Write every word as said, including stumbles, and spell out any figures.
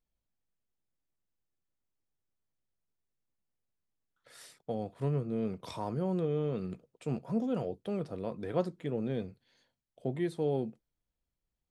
어, 그러면은 가면은 좀 한국이랑 어떤 게 달라? 내가 듣기로는 거기서